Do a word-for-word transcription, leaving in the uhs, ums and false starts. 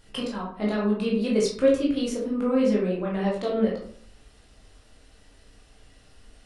Get up, and I will give you this pretty piece of embroidery when I have done it.